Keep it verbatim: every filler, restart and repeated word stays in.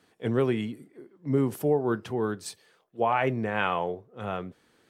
and really move forward towards why now. Um,